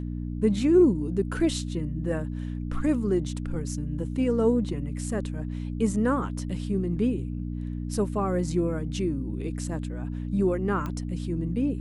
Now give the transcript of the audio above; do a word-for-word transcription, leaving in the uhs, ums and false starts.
The Jew, the Christian, the privileged person, the theologian, et cetera, is not a human being. So far as you're a Jew, et cetera, you are not a human being.